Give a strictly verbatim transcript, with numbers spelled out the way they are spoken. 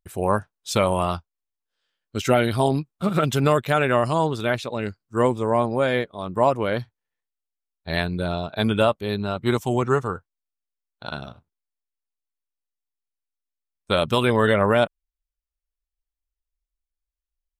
before. So uh, I was driving home to North County to our homes and accidentally drove the wrong way on Broadway and uh, ended up in uh, beautiful Wood River. Uh, the building we're going to rent